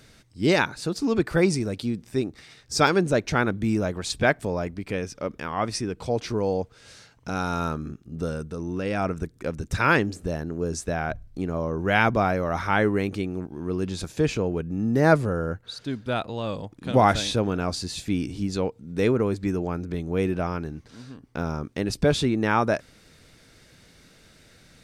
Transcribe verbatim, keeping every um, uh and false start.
Yeah, so it's a little bit crazy. Like you think Simon's like trying to be like respectful, like because uh, obviously the cultural, um, the the layout of the of the times then was that you know a rabbi or a high-ranking religious official would never stoop that low, wash someone else's feet. He's they would always be the ones being waited on, and mm-hmm. um, and especially now that